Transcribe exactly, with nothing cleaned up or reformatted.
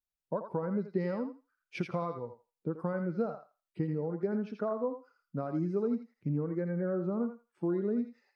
Our crime is down. Chicago, their crime is up. Can you own a gun in Chicago? Not easily. Can you own a gun in Arizona? Freely.